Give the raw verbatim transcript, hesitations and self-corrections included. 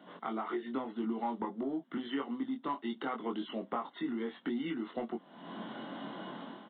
À la résidence de Laurent Gbagbo, plusieurs militants et cadres de son parti, le F P I, le Front Populaire,